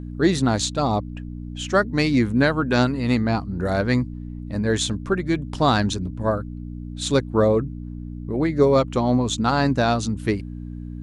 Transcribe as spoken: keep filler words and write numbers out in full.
Reason I stopped, struck me you've never done any mountain driving, and there's some pretty good climbs in the park. Slick road, but we go up to almost nine thousand feet.